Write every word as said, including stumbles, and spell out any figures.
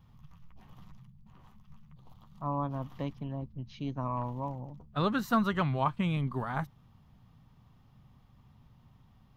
I want a bacon, egg, and cheese on a roll. I love it. Sounds like I'm walking in grass.